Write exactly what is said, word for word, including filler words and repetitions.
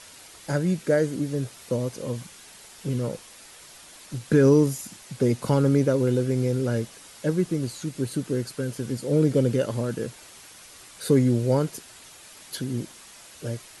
Have you guys even thought of, you know, bills, the economy that we're living in? Like everything is super, super expensive. It's only gonna get harder. So you want to like